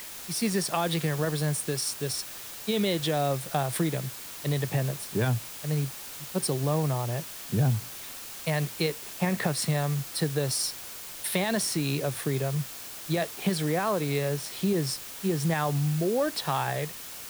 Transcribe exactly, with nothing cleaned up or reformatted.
he sees this object and it represents this this image of uh, freedom and independence. Yeah. And then he, he puts a loan on it. Yeah. And it handcuffs him to this fantasy of freedom. Yet his reality is he is he is now more tied